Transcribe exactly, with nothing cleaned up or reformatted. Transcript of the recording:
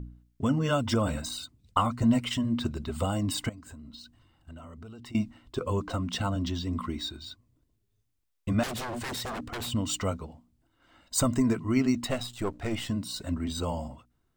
When we are joyous, our connection to the divine strengthens, and our ability to overcome challenges increases. Imagine facing a personal struggle, something that really tests your patience and resolve.